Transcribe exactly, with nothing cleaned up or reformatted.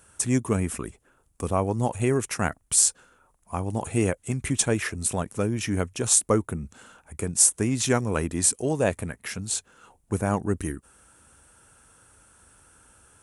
to you gravely, that I will not hear of traps, I will not hear imputations like those you have just spoken against these young ladies or their connections without rebuke.